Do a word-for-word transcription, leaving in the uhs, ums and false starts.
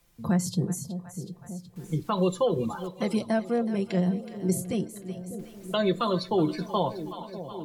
Questions. 你犯过错误吗？ Have you ever made a mistake? 当你犯了错误之后